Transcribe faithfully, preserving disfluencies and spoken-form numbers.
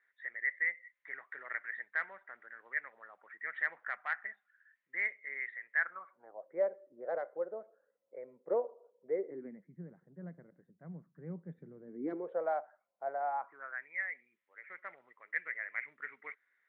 se merece que los que lo representamos, tanto en el gobierno como en la oposición, seamos capaces de eh, sentarnos, negociar y llegar a acuerdos en pro del beneficio de la gente a la que representamos. Creo que se lo debíamos a la, a la ciudadanía y por eso estamos muy contentos. Y además un presupuesto